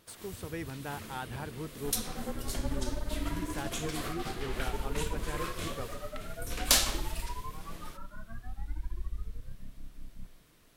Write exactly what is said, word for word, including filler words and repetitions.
यसको सबैभन्दा आधारभूत रूप यी साथीहरू बीच एउटा अनौपचारिक पिकअप